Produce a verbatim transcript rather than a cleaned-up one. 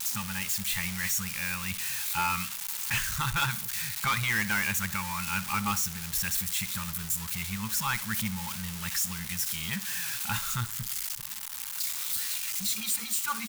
dominate some chain wrestling early. Um, I've got here a note as I go on. I, I must have been obsessed with Chick Donovan's look here. He looks like Ricky Morton in Lex Luger's gear. Uh, he's, he's, he's,